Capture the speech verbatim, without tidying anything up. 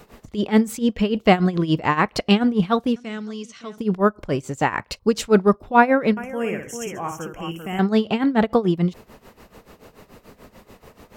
the N C Paid Family Leave Act, and the Healthy Families, Healthy Workplaces Act, which would require employers to offer paid family and medical leave insurance.